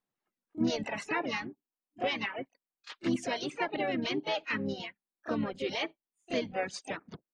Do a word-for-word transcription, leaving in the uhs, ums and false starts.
Mientras hablan, Renard visualiza brevemente a Mia como Juliette Silverstone.